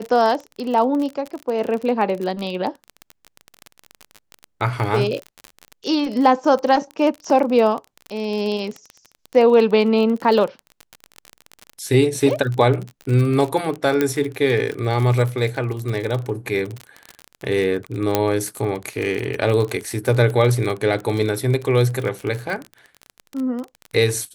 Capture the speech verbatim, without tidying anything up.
todas y la única que puede reflejar es la negra. Ajá. ¿sí? Y las otras que absorbió eh, se vuelven en calor. Sí, sí, ¿Sí? tal cual. No como tal decir que nada más refleja luz negra, porque eh, no es como que algo que exista tal cual, sino que la combinación de colores que refleja Ujú. es